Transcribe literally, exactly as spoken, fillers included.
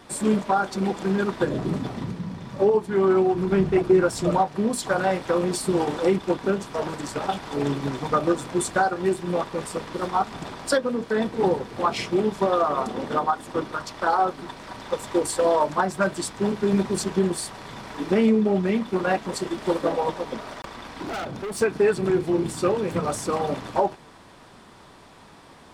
no empate no primeiro tempo. Houve, eu, no meu entender, assim, uma busca, né? Então isso é importante valorizar. Os jogadores buscaram mesmo numa condição do gramado. Segundo tempo, com a chuva, o gramado ficou praticado, ficou só mais na disputa e não conseguimos, em nenhum momento, né, conseguir colocar a bola para dentro. Ah, com certeza uma evolução em relação ao